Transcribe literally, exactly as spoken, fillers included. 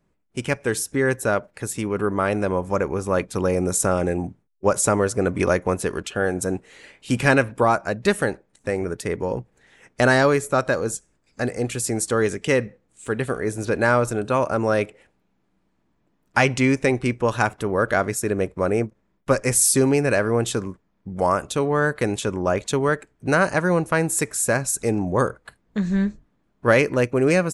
he kept their spirits up because he would remind them of what it was like to lay in the sun and what summer is going to be like once it returns. And he kind of brought a different thing to the table. And I always thought that was an interesting story as a kid for different reasons. But now as an adult, I'm like, I do think people have to work, obviously, to make money. But assuming that everyone should want to work and should like to work, not everyone finds success in work. Mm-hmm. Right? Like when we have a